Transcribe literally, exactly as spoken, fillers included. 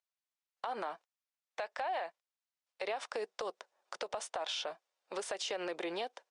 Она. Такая? Рявкает тот, кто постарше. Высоченный брюнет,